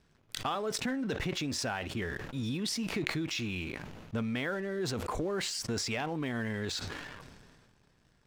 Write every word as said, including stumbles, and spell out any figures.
Uh, let's turn to the pitching side here. Yusei Kikuchi, the Mariners, of course, the Seattle Mariners.